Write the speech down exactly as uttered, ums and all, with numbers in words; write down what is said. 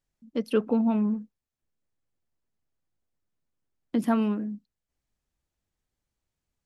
اتركوهم افهموا.